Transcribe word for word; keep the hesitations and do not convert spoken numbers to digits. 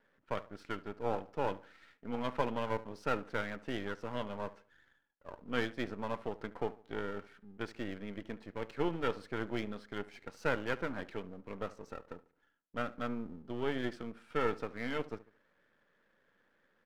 faktiskt sluta ett avtal. I många fall om man har varit på säljträningar tidigare så handlar det om att ja, möjligtvis att man har fått en kort eh, beskrivning vilken typ av kund det är, så ska du gå in och ska du försöka sälja till den här kunden på det bästa sättet. Men, men då är ju liksom förutsättningen ju ofta